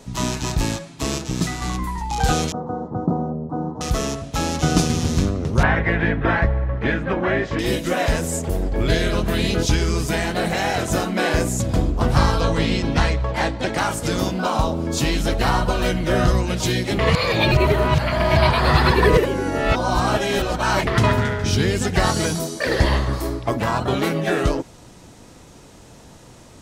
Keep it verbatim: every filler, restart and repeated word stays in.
Raggedy black is the way she dressed, little green shoes and her hair's a mess. On Halloween night at the costume ball, she's a goblin girl and she can she's a goblin, a goblin girl.